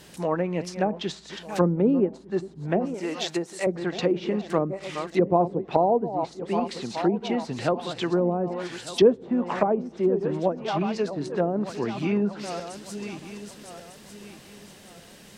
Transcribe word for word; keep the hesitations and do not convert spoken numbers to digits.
morning, it's not just from me, it's this message, this exhortation from the Apostle Paul as he speaks and preaches and helps us to realize just who Christ is and what Jesus has done for you.